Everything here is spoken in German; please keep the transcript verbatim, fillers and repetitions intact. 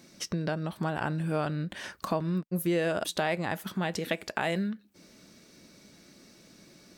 dann nochmal anhören kommen. Wir steigen einfach mal direkt ein.